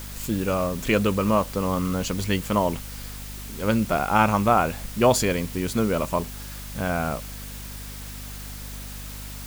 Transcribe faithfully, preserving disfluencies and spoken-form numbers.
fyra, tre dubbelmöten och en Champions League-final. Jag vet inte, är han där? Jag ser det inte just nu i alla fall. Eh,